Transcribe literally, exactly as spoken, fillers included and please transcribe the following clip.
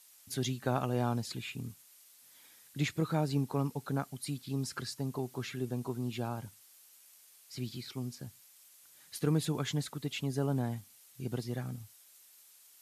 Co říká, ale já neslyším. Když procházím kolem okna, ucítím skrz tenkou košili venkovní žár. Svítí slunce. Stromy jsou až neskutečně zelené. Je brzy ráno.